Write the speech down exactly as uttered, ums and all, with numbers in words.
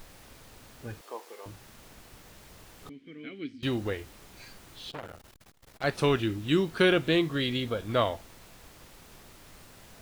Like Kokoro. Kokoro? That was you, wait. Shut up. I told you, you could have been greedy, but no.